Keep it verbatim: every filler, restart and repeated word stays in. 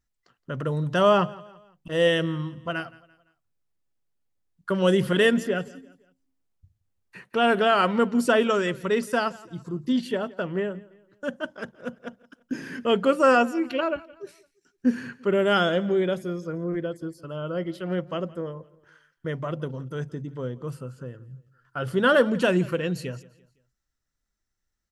Me preguntaba, em, para, como diferencias. Claro, claro, a mí me puse ahí lo de fresas y frutillas también. O cosas así, claro. Pero nada, es muy gracioso, es muy gracioso. La verdad que yo me parto, me parto con todo este tipo de cosas. eh. Al final hay muchas diferencias.